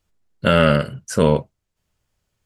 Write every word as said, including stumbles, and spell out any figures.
うん、そ